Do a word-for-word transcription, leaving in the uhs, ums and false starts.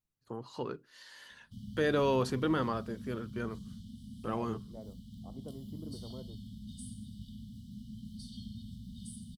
Como, joder. Pero siempre me ha llamado la atención el piano. Pero Claro, bueno. claro. A mí también siempre me llamó la atención.